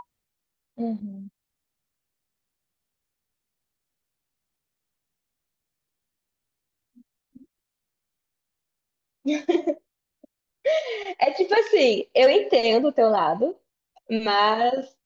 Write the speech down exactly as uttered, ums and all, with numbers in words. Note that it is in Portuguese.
Uhum. É tipo assim, eu entendo o teu lado, mas